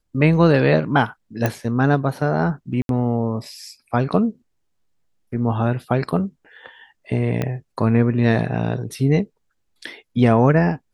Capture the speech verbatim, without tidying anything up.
Vengo de ver, va, la semana pasada vimos Falcon, vimos a ver Falcon eh, con Evelyn al cine y ahora